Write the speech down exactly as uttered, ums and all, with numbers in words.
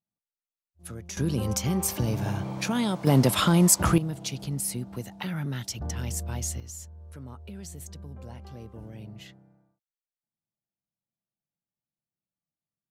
For a truly intense flavor, try our blend of Heinz cream of chicken soup with aromatic Thai spices from our irresistible Black Label range.